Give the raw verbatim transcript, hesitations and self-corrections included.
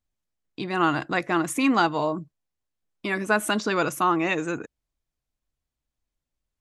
even on a, like on a scene level, you know, because that's essentially what a song is.